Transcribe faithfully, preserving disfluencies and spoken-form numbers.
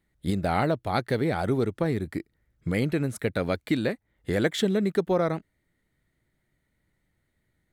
இந்த ஆள பாக்கவே அருவருப்பா இருக்கு. மெயின்டனன்ஸ் கட்ட வக்கில்ல, எலக்ஷன்ல நிக்க போறாராம்.